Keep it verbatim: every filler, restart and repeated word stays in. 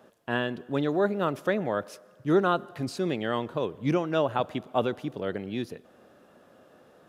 And when you're working on frameworks, you're not consuming your own code. You don't know how peop- other people are going to use it.